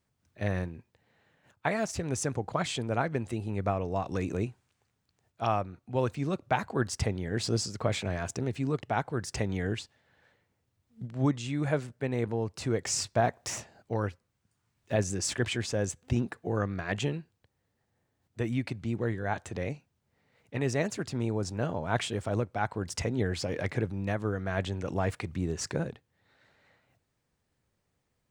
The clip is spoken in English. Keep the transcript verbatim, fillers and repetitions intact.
And I asked him the simple question that I've been thinking about a lot lately. Um, well, if you look backwards ten years, so this is the question I asked him, if you looked backwards ten years, would you have been able to expect, or as the scripture says, think or imagine that you could be where you're at today? And his answer to me was no. Actually, if I look backwards ten years, I, I could have never imagined that life could be this good.